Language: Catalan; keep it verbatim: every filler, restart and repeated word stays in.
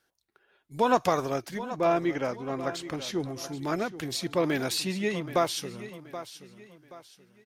Bona part de la tribu va emigrar durant l'expansió musulmana principalment a Síria i Bàssora.